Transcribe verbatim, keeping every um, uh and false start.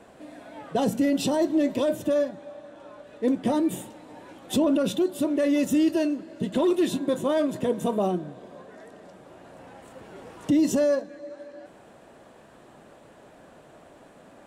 dass die entscheidenden Kräfte im Kampf zur Unterstützung der Jesiden die kurdischen Befreiungskämpfer waren. Diese